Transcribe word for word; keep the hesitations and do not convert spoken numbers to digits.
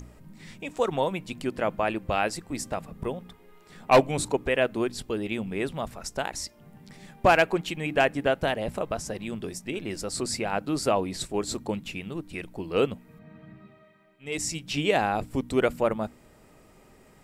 Informou-me de que o trabalho básico estava pronto. Alguns cooperadores poderiam mesmo afastar-se. Para a continuidade da tarefa, bastariam dois deles, associados ao esforço contínuo de Herculano. Nesse dia, a futura forma